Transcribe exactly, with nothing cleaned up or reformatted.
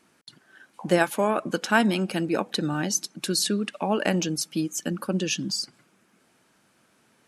Therefore, the timing can be optimized to suit all engine speeds and conditions.